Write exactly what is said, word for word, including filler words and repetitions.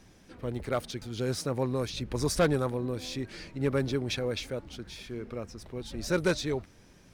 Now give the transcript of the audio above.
pani Krawczyk, że jest na wolności, pozostanie na wolności i nie będzie musiała świadczyć pracy społecznej. Serdecznie ją